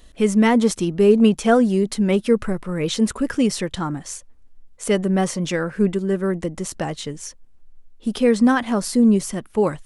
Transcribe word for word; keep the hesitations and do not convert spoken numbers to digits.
"His Majesty bade me tell you to make your preparations quickly, Sir Thomas," said the messenger who delivered the dispatches. "He cares not how soon you set forth,